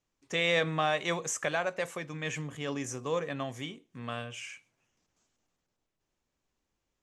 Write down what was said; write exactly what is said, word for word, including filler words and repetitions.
tema, eu, se calhar até foi do mesmo realizador, eu não vi, mas